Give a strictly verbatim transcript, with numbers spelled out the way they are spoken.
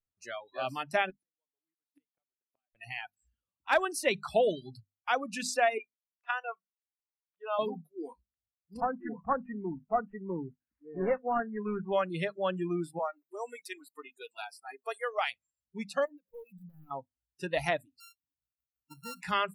Joe. Yes. Uh, Montana five and a half. I wouldn't say cold. I would just say kind of, you know, punching, punching move, punching move. Yeah. You hit one, you lose one. You hit one, you lose one. Wilmington was pretty good last night, but you're right. We turn the page now to the heavies. The big conference